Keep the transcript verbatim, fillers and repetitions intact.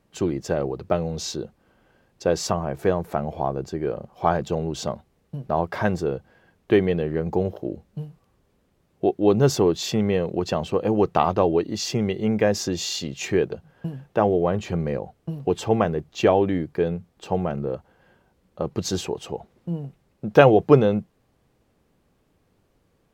助理在我的办公室，在上海非常繁华的这个淮海中路上，嗯、然后看着对面的人工湖。嗯、我我那时候心里面我讲说，哎，我达到我心里面应该是喜鹊的，嗯、但我完全没有，嗯、我充满了焦虑跟充满了呃不知所措。嗯，但我不能